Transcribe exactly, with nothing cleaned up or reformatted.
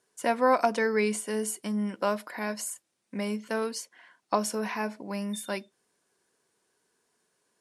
Several other races in Lovecraft's mythos also have wings like